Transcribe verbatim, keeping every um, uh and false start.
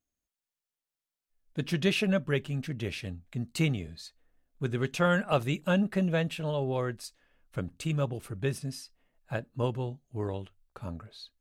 The tradition of breaking tradition continues with the return of the unconventional awards from T-Mobile for Business at Mobile World Congress.